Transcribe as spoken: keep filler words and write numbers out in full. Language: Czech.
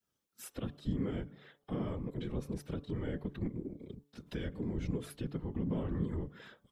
ztratíme a kdy vlastně ztratíme jako tu, ty jako možnosti toho globálního